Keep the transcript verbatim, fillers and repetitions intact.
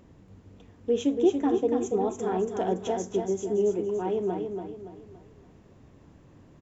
We should give companies more time to adjust to this new requirement.